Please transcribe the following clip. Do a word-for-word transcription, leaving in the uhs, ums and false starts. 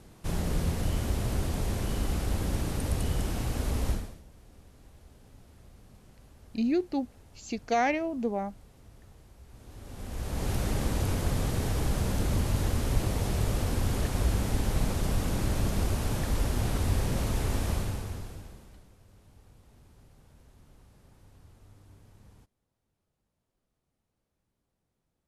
ютуб сикарио два.